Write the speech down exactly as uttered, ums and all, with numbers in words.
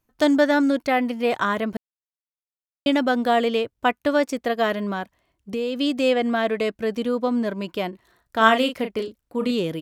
പത്തൊൻപതാം നൂറ്റാണ്ടിന്റെ ആരംഭത്തിൽ ദക്ഷിണ ബംഗാളിലെ പട്ടുവ ചിത്രകാരന്മാർ ദേവീദേവന്മാരുടെ പ്രതിരൂപം നിർമ്മിക്കാൻ കാളീഘട്ടിൽ കുടിയേറി.